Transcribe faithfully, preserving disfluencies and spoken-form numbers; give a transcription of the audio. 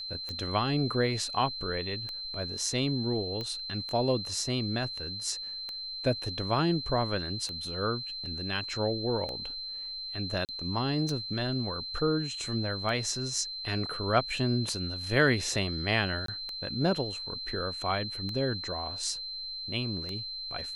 that the divine grace operated by the same rules and followed the same methods that the divine providence observed in the natural world, and that the minds of men were purged from their vices and corruptions in the very same manner that metals were purified from their dross, namely, by